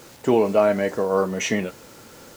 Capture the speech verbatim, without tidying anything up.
tool and die maker or a machinist.